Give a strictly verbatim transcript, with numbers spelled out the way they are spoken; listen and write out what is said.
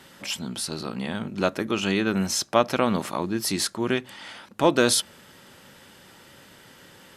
w rocznym sezonie, dlatego że jeden z patronów audycji Skóry podesłał